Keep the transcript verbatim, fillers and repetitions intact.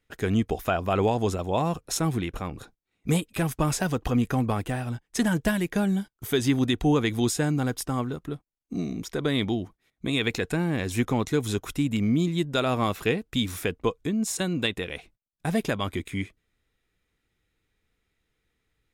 reconnu pour faire valoir vos avoirs sans vous les prendre. Mais quand vous pensez à votre premier compte bancaire, tu sais, dans le temps à l'école, là, vous faisiez vos dépôts avec vos scènes dans la petite enveloppe. Là. Hum, c'était bien beau. Mais avec le temps, ce vieux compte-là vous a coûté des milliers de dollars en frais, puis vous ne faites pas une scène d'intérêt. Avec la banque Q,